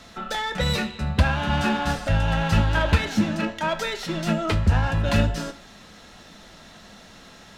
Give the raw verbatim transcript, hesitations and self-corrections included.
Baby, bye-bye. I wish you, I wish you.